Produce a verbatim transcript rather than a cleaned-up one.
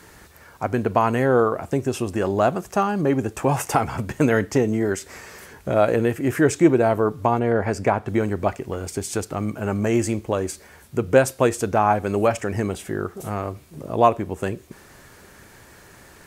I've been to Bonaire, I think this was the eleventh time, maybe the twelfth time I've been there in ten years. Uh, and if, if you're a scuba diver, Bonaire has got to be on your bucket list. It's just um, an amazing place. The best place to dive in the Western Hemisphere, uh, a lot of people think.